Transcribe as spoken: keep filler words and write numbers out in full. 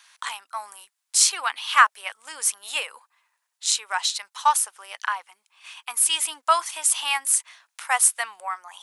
I am only too unhappy at losing you." She rushed impulsively at Ivan, and seizing both his hands, pressed them warmly.